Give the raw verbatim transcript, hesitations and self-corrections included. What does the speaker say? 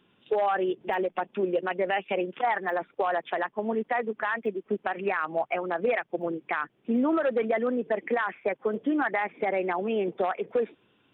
fuori dalle pattuglie, ma deve essere interna alla scuola, cioè la comunità educante di cui parliamo è una vera comunità. Il numero degli alunni per classe continua ad essere in aumento e questo